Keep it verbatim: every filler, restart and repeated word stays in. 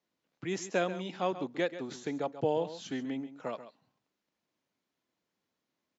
Please tell me how to get to Singapore Swimming Club.